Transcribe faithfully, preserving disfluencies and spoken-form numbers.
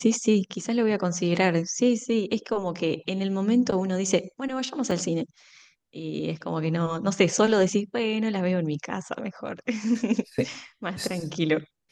Sí, sí, quizás lo voy a considerar. Sí, sí, es como que en el momento uno dice, bueno, vayamos al cine. Y es como que no, no sé, solo decir, bueno, la veo en mi casa mejor. Sí. Más tranquilo.